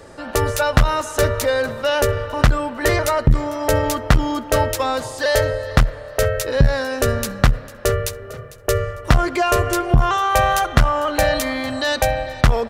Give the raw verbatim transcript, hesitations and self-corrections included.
Tout savoir ce qu'elle veut, on oubliera tout, tout ton passé. Yeah. Regarde-moi dans les lunettes, oh